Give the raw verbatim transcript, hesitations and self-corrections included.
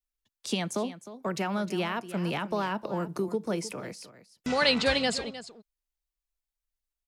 cancel, cancel or download, or download the app the from the Apple app or Google Play stores. Morning, joining us.